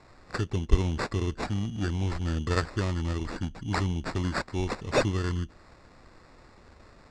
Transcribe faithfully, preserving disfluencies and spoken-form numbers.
V dvadsiatom prvom storočí je možné brachiálne narušiť územnú celistvosť a suverenitu